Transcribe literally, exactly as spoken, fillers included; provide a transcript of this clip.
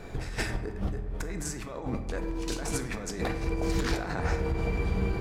Drehen Sie sich mal um. Lassen Sie mich mal sehen. Da.